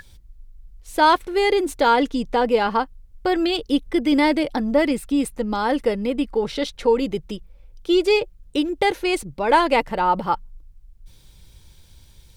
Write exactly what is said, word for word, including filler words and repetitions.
Software install कीता गेआ हा पर में इक दिनै दे अंदर इसगी इस्तेमाल करने दी कोशश छोड़ी दित्ती की जे इंटरफेस बड़ा गै खराब हा।